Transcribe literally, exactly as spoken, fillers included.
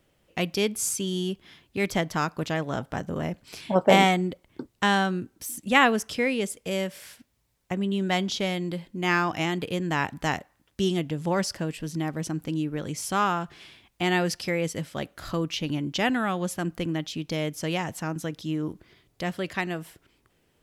I did see your TED Talk, which I love, by the way. Well, and um, yeah, I was curious if, I mean, you mentioned now and in that, that being a divorce coach was never something you really saw. And I was curious if like coaching in general was something that you did. So yeah, it sounds like you definitely kind of